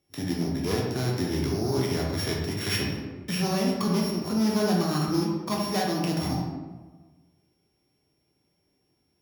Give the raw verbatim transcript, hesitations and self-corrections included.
T'es des mobilettes, des vélos et après faites tes crèches. Joël connaît son premier vol à main armée quand il a vingt-quatre ans.